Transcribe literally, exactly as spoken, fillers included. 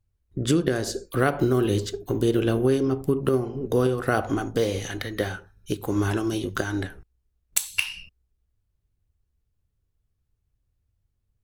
Judas Rap Knowledge obedo lawer ma pud dong goyo rap maber adada i kumalo me Uganda.